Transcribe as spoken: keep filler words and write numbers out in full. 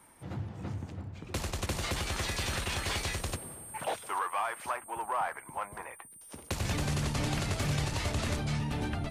The revived flight will arrive in one minute.